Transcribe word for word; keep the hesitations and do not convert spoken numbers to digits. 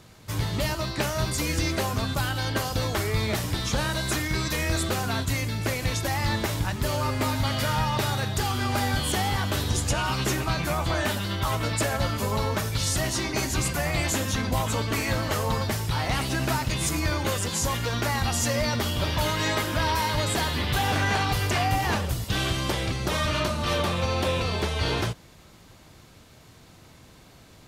Never comes easy, gonna find another way. Trying to do this, but I didn't finish that. I know I parked my car, but I don't know where it's at. Just talked to my girlfriend on the telephone. She said she needs some space and she wants to be alone. I asked if I could see her, was it something that I said? The only reply was I'd be better off dead.